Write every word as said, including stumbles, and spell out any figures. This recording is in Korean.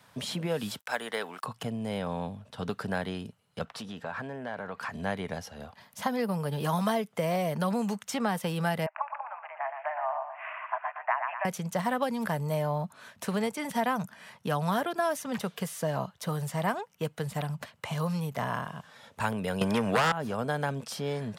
십이월 이십팔일에 울컥했네요. 저도 그날이 옆지기가 하늘나라로 간 날이라서요. 삼일공군요. 염할 때 너무 묵지 마세요. 이 말에 펑펑 눈물이 났어요. 아마도 나비가 진짜 할아버님 같네요. 두 분의 찐사랑 영화로 나왔으면 좋겠어요. 좋은 사랑, 예쁜 사랑 배웁니다. 박명희님, 와 연하 남친